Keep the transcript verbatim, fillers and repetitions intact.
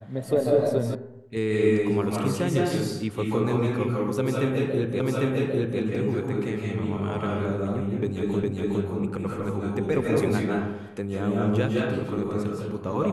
Me suena, me suena. eh, como a los quince años y fue con el único, justamente el, el, precisamente el, el, el, el juguete que mi mamá regaló de niño venía con, venía con un micrófono de juguete, pero funcional. Tenía un jack que tú lo conectas al computador